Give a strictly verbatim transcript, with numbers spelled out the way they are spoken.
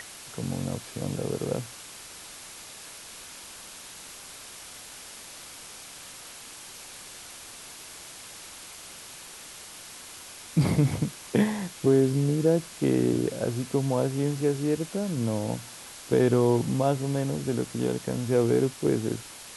como una opción, la verdad. Pues mira que así como a ciencia cierta, no, pero más o menos de lo que yo alcancé a ver, pues es